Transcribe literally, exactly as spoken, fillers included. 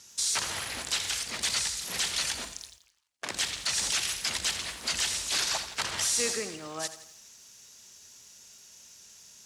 すぐに終わる。